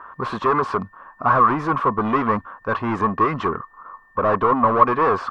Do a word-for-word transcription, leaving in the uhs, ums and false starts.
Mister Jameson, I have reason for believing that he is in danger, but I don't know what it is.